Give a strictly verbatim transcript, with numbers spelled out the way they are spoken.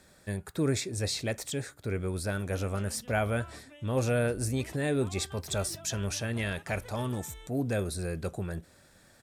Któryś ze śledczych, który był zaangażowany w sprawę, może zniknęły gdzieś podczas przenoszenia kartonów, pudeł z dokumentami.